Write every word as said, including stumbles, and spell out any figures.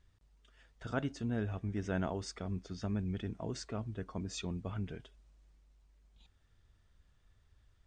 Traditionell haben wir seine Ausgaben zusammen mit den Ausgaben der Kommission behandelt.